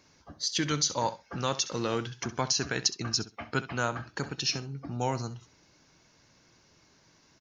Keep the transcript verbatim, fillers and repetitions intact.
Students are not allowed to participate in the Putnam competition more than